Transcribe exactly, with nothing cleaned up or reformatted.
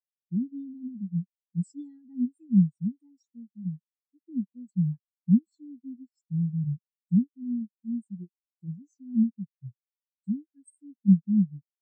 人間なのだが、ロシアが以前に存在していたが、特に当初は民衆語義地と呼ばれ、全体を俯瞰する叙事詩はなかった。じゅうはっせいきの当時、